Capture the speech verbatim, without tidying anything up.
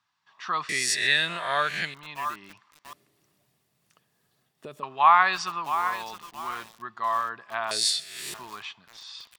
trophies in our community that the wise of the world would regard as foolishness.